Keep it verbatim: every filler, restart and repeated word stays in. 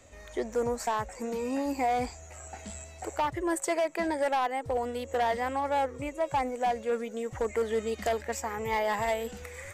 जो दोनों साथ में ही है। तो काफ़ी मस्ती करके नज़र आ रहे हैं पवनदीप राजन और अभी तक कांजीलाल, जो भी न्यू फोटो जो निकल कर सामने आया है।